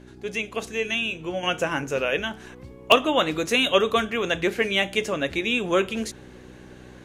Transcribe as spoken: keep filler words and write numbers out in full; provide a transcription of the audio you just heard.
त्यो चाहिँ कसले नै गुमाउन चाहन्छ र हैन। अर्को भनेको चाहिँ अरु कन्ट्री भन्दा डिफरेन्ट यहाँ के छ भन्दाखेरि वर्किङ